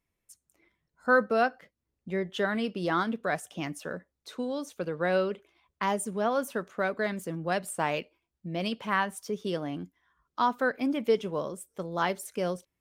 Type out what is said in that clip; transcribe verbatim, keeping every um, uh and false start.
Her book, Your Journey Beyond Breast Cancer, Tools for the Road, as well as her programs and website, Many Paths to Healing, offer individuals the life skills